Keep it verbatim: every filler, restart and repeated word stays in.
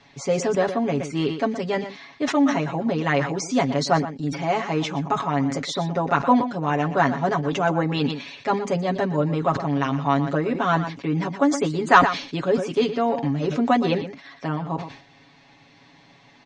寫收到一封嚟自金正恩，一封係好美麗、好私人嘅信，而且係從北韓直送到白宮。佢話兩個人可能會再會面。金正恩不滿美國同南韓舉辦聯合軍事演習，而佢自己亦都唔喜歡軍演。特朗普